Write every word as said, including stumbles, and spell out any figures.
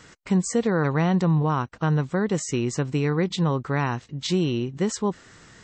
Consider a random walk on the vertices of the original graph G. This will